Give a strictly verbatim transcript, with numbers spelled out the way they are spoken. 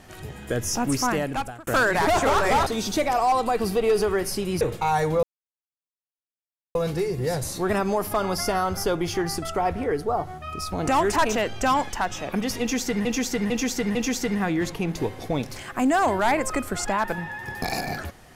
That's, That's we fine. stand That's in the preferred, actually. So you should check out all of Michael's videos over at C D C. I will. Indeed, yes. We're gonna have more fun with sound, so be sure to subscribe here as well. This one. Don't touch it. Don't touch it. I'm just interested in, interested in, interested in, interested in how yours came to a point. I know, right? It's good for stabbing.